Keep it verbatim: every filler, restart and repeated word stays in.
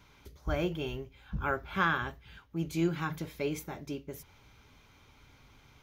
plaguing our path, we do have to face that deepest